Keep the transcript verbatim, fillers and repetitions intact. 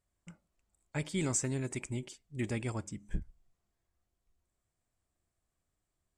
À qui il enseigne la technique du daguerréotype.